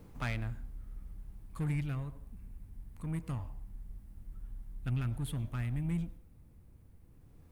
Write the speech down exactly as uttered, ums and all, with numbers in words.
ไปนะเขารีดแล้วก็ไม่ตอบหลังๆกูส่งไปไม่ไม่